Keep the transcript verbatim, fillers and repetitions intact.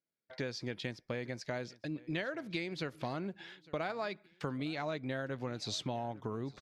and get a chance to play against guys. And narrative games are fun, but I like, for me, I like narrative when it's a small group.